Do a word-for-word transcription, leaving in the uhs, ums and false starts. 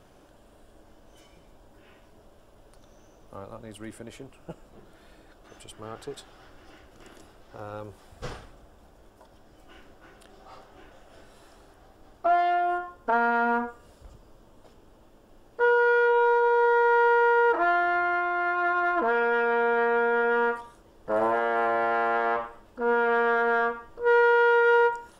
Alright, that needs refinishing. I've just marked it. Um,